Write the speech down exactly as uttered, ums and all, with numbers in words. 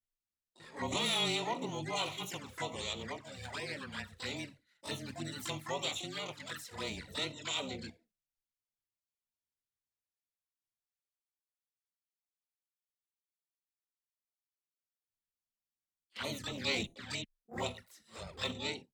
والله هي برضه الموضوع على حسب الفضا، يعني برضه الهواية لمّا هتتعمل لازم يكون الإنسان فاضي عشان يعرف يمارس هواية، زي الجماعة اللي بي عايز بال رايق، وقت، بال رايق.